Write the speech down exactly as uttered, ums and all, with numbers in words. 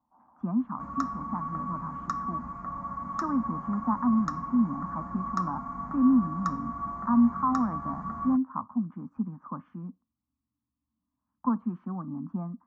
减少需求战略落到实处。世卫组织在二零零七年还推出了被命名为 Empower 的烟草控制系列措施。过去十五年间，